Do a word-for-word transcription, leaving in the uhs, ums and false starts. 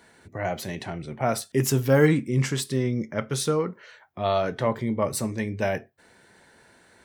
perhaps any times in the past. It's a very interesting episode uh, talking about something that